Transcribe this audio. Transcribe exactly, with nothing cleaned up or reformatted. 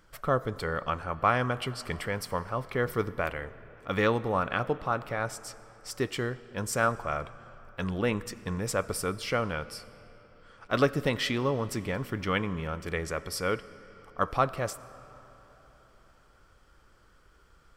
Carpenter on how biometrics can transform healthcare for the better, available on Apple Podcasts, Stitcher, and SoundCloud, and linked in this episode's show notes. I'd like to thank Sheila once again for joining me on today's episode. Our podcast